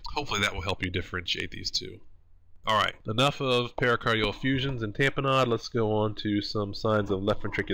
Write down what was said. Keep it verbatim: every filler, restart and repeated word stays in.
hopefully that will help you differentiate these two. Alright, enough of pericardial effusions and tamponade. Let's go on to some signs of left ventricular